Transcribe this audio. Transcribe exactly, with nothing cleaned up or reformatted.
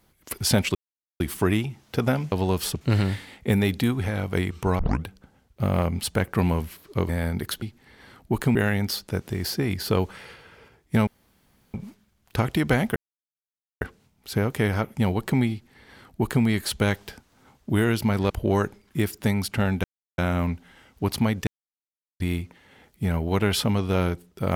essentially free to them level of support. Mm-hmm. And they do have a broad um, spectrum of, of and what can variance that they see. So, you know, talk to your banker. Say, okay, how, you know, what can we, what can we expect? Where is my support if things turn down? What's my density? You know, what are some of the uh,